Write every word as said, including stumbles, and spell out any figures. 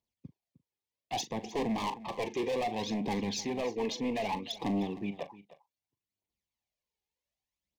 Es pot formar a partir de la desintegració d'alguns minerals, com l'albita.